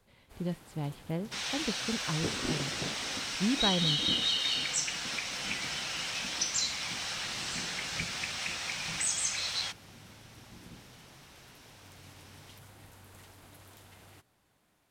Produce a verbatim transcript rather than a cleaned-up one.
die das Zwerchfell ein bisschen ausrenken, wie bei einem Fisch.